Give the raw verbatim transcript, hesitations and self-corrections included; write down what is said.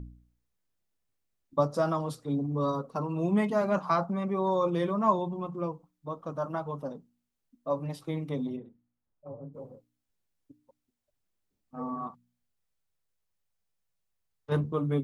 बचाना मुश्किल। थर मुंह में क्या, अगर हाथ में भी वो ले लो ना, वो भी मतलब बहुत खतरनाक होता है अपनी स्किन के लिए। हाँ बिल्कुल बिल्कुल।